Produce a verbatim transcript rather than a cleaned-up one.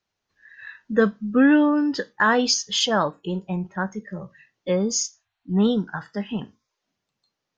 The Brunt Ice Shelf in Antarctica is named after him.